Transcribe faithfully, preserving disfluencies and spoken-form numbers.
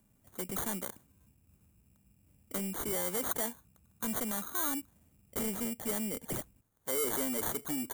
fue December. In Sierra Vista, on Semahan, it is E P M News. 而现在是碰